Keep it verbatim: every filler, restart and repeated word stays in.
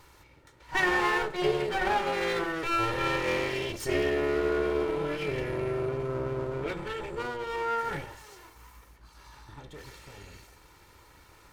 Happy birthday to you. And many more. I don't